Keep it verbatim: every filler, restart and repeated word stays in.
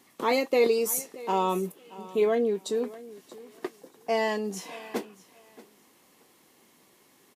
Hi Atelis, um, here on YouTube, and